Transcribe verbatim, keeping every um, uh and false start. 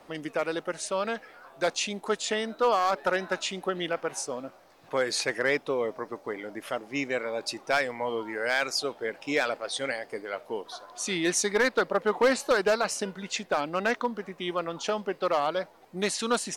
a invitare le persone, da cinquecento a trentacinquemila persone. Poi il segreto è proprio quello di far vivere la città in un modo diverso per chi ha la passione anche della corsa. Sì, il segreto è proprio questo ed è la semplicità, non è competitiva, non c'è un pettorale, nessuno si